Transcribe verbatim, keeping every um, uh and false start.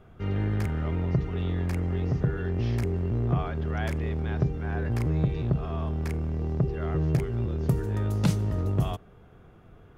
For almost twenty years of research, uh, derived it mathematically. Um, there are formulas for this. Uh,